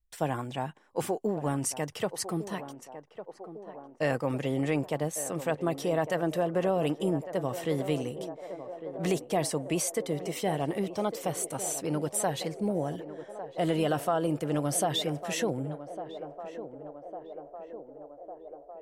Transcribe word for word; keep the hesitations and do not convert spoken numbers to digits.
varandra och få oönskad kroppskontakt. Ögonbryn rynkades som för att markera att eventuell beröring inte var frivillig. Blickar såg bistert ut i fjärran utan att fästas vid något särskilt mål, eller i alla fall inte vid någon särskild person.